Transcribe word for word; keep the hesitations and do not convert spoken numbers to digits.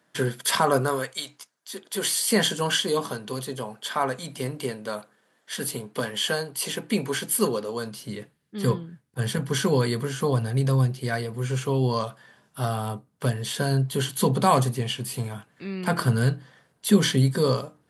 就是差了那么一，就就现实中是有很多这种差了一点点的事情，本身其实并不是自我的问题，就嗯本身不是我，也不是说我能力的问题啊，也不是说我呃本身就是做不到这件事情啊，它嗯可能就是一个